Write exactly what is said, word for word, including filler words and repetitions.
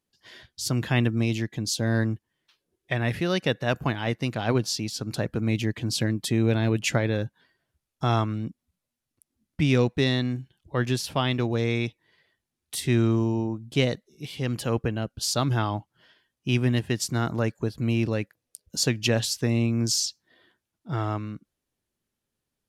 some kind of major concern. And I feel like at that point, I think I would see some type of major concern too. And I would try to um, be open or just find a way to get him to open up somehow, even if it's not like with me, like suggest things. Um,